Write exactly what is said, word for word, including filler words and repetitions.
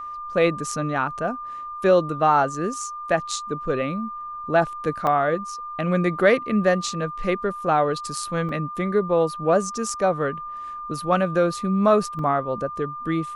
played the sonata, filled the vases, fetched the pudding, left the cards, and when the great invention of paper flowers to swim in finger bowls was discovered, was one of those who most marveled at their brief